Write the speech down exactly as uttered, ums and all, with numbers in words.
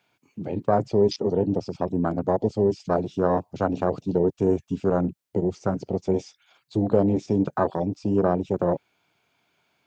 weltweit so ist oder eben, dass es halt in meiner Bubble so ist, weil ich ja wahrscheinlich auch die Leute, die für einen Bewusstseinsprozess zugänglich sind, auch anziehe, weil ich ja da